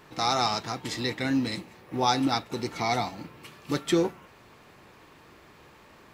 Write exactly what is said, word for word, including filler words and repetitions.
बता रहा था पिछले टर्न में, वो आज मैं आपको दिखा रहा हूँ। बच्चों